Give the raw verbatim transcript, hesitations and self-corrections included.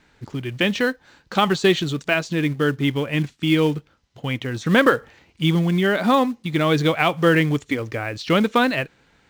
include adventure, conversations with fascinating bird people, and field pointers. Remember, even when you're at home, you can always go out birding with field guides. Join the fun at